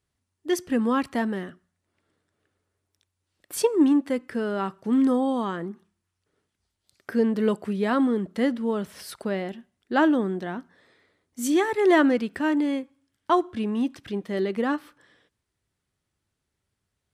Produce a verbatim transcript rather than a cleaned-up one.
despre moartea mea. Țin minte că acum nouă ani, când locuiam în Tedworth Square, la Londra, ziarele americane au primit prin telegraf